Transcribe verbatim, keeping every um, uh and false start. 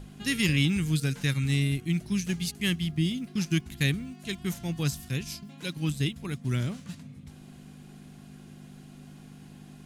des verrines, vous alternez une couche de biscuit imbibé, une couche de crème, quelques framboises fraîches, de la groseille pour la couleur.